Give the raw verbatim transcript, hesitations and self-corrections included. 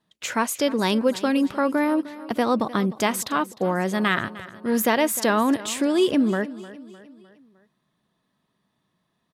trusted language learning program available on desktop or as an app. Rosetta Stone truly immerses